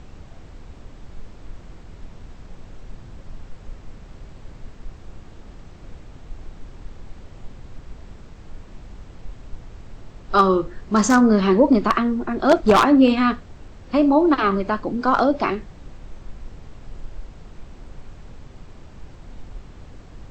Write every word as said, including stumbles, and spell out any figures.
Ừ, mà sao người Hàn Quốc người ta ăn ăn ớt giỏi ghê ha. Thấy món nào người ta cũng có ớt cả.